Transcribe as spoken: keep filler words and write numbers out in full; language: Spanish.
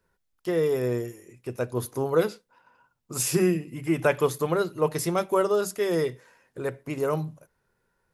que, que te acostumbres. Sí, y que te acostumbres. Lo que sí me acuerdo es que le pidieron